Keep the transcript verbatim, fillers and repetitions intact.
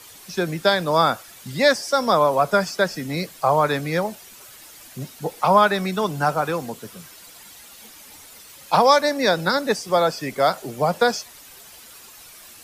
私は見たいのは、イエス様は私たちに憐れみを、憐れみの流れを持ってくる。憐れみはなんで素晴らしいか、私